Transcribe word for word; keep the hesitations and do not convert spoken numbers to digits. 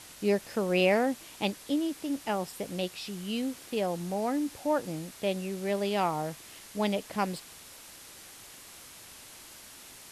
your career, and anything else that makes you feel more important than you really are when it comes